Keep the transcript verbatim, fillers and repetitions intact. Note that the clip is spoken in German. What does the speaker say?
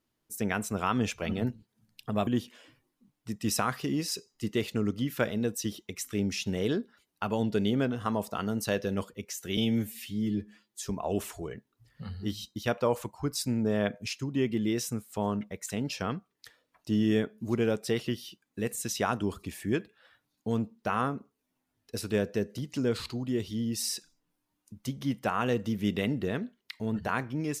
den ganzen Rahmen sprengen. Aber wirklich, die, die Sache ist, die Technologie verändert sich extrem schnell, aber Unternehmen haben auf der anderen Seite noch extrem viel zum Aufholen. Mhm. Ich, ich habe da auch vor kurzem eine Studie gelesen von Accenture, die wurde tatsächlich letztes Jahr durchgeführt und da, also der, der Titel der Studie hieß Digitale Dividende und mhm. da ging es